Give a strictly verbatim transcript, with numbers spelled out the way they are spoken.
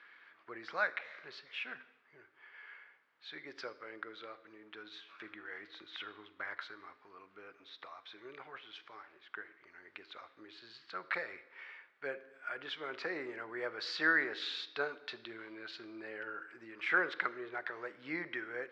what he's like. And I said, sure. You know. So he gets up there and goes up and he does figure eights and circles, backs him up a little bit and stops him. And the horse is fine. He's great. You know, he gets off him. He says, it's okay. But I just want to tell you, you know, we have a serious stunt to do in this, and the insurance company is not going to let you do it.